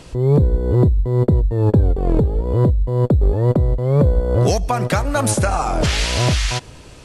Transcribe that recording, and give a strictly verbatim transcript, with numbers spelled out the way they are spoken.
Opern Gangnam Style.